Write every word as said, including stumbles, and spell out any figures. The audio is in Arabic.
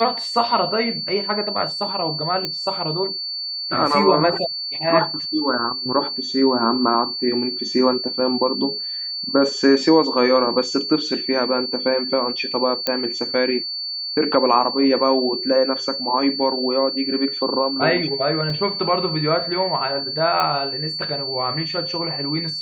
رحت الصحراء؟ طيب اي حاجه تبع الصحراء والجماعه اللي في الصحراء دول، لا انا سيوه رحت مثلا، رحت حاجات. سيوة يا عم، رحت سيوة يا عم، قعدت يومين في سيوة انت فاهم برضو. بس سيوة صغيرة، بس بتفصل فيها بقى انت فاهم، فيها أنشطة بقى، بتعمل سفاري، تركب العربية بقى وتلاقي نفسك معيبر ويقعد يجري بيك في الرمل ومش. ايوه ايوه، انا شفت برضو فيديوهات ليهم على البتاع على الانستا، كانوا عاملين شويه شغل حلوين.